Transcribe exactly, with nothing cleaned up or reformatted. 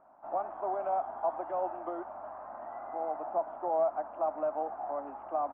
Once the winner of the Golden Boot for the top scorer at club level for his club.